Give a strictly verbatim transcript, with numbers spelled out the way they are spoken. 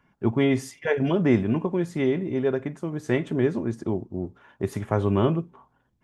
Eu conheci a irmã dele, nunca conheci ele, ele é daqui de São Vicente mesmo, esse, o, o- esse que faz o Nando.